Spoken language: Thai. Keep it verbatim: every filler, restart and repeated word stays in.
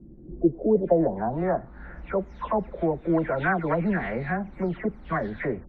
กูพูดไปอย่างนั้นเนี่ยแล้วครอบครัวกูจะน่าดูไว้ที่ไหนฮะมึงคิดใหม่สิ